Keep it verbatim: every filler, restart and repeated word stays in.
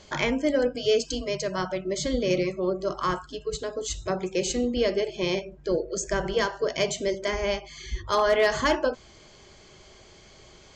MPhil और PhD में जब आप एडमिशन ले रहे हो तो आपकी कुछ ना कुछ पब्लिकेशन भी अगर हैं तो उसका भी आपको एज मिलता है। और हर